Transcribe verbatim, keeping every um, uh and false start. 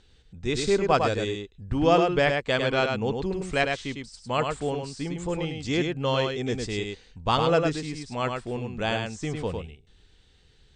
দেশের বাজারে dual back ক্যামেরার নতুন ফ্ল্যাগশিপ স্মার্টফোন সিম্ফনি জেড নয় এনেছে বাংলাদেশি স্মার্টফোন ব্র্যান্ড সিম্ফনি।